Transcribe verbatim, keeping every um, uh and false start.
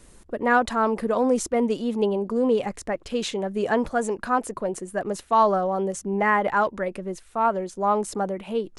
But now Tom could only spend the evening in gloomy expectation of the unpleasant consequences that must follow on this mad outbreak of his father's long-smothered hate.